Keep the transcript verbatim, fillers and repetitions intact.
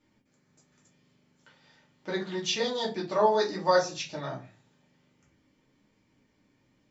приключения петрова и васечкина